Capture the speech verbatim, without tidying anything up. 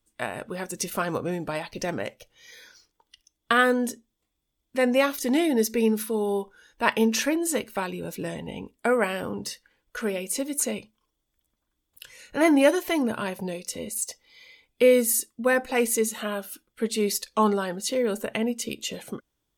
uh, we have to define what we mean by academic. And then the afternoon has been for that intrinsic value of learning around creativity. And then the other thing that I've noticed is where places have produced online materials that any teacher from